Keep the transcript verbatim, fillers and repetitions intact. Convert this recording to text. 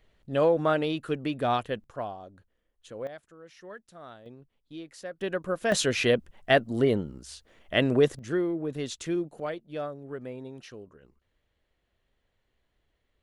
No money could be got at Prague, so after a short time he accepted a professorship at Linz and withdrew with his two quite young remaining children.